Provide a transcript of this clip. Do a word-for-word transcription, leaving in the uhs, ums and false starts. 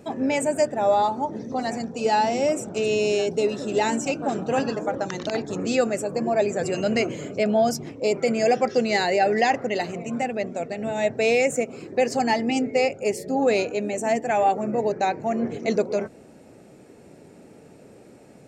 Mesas de trabajo con las entidades eh, de vigilancia y control del departamento del Quindío, mesas de moralización donde hemos eh, tenido la oportunidad de hablar con el agente interventor de Nueva E P S. Personalmente estuve en mesa de trabajo en Bogotá con el doctor